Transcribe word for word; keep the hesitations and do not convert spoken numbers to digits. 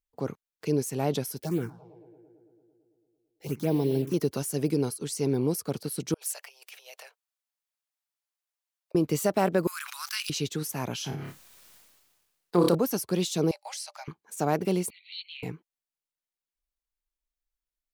kur, kai nusileidžia sutema. Reikėjo man lankyti tuos savigynos užsiėmimus kartu su Džulse, kai jį kvietė. Mintise perbėgau ribotą išeičių sąrašą. Autobusas, kuris čionai užsuka, savaitgaliais nevažinėja.